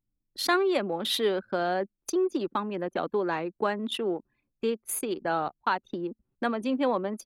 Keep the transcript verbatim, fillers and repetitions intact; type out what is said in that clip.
商业模式和经济方面的角度来关注 DeepSeek 的话题。那么今天我们